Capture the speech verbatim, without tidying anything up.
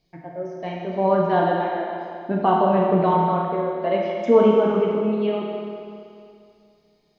डांटा था उस टाइम पे, बहुत ज्यादा डांटा था। मेरे पापा मेरे को डांट डांट के रखता रहे, चोरी करोगे तुम, ये हो।